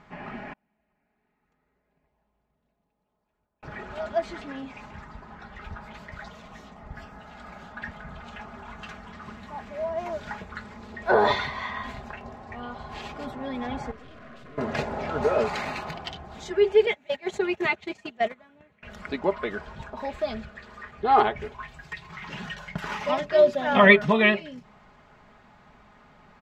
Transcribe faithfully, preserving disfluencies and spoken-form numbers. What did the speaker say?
That's just me. Ugh. Uh, it goes really nice and deep. Sure does. Should we dig it bigger so we can actually see better down there? Dig what bigger? The whole thing. No, actually. It goes, uh, all right, plug it in.